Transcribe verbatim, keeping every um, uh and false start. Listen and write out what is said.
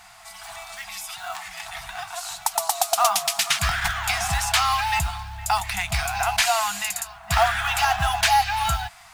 Oh, is this on, nigga? Okay, good, I'm gone, nigga. Oh, you ain't got no backwood.